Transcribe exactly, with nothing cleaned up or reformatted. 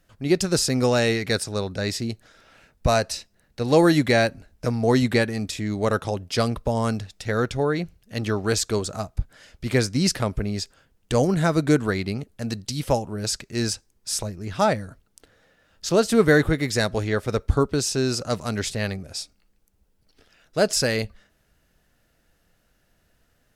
When you get to the single A, it gets a little dicey, but the lower you get, the more you get into what are called junk bond territory, and your risk goes up because these companies don't have a good rating and the default risk is slightly higher. So let's do a very quick example here for the purposes of understanding this. Let's say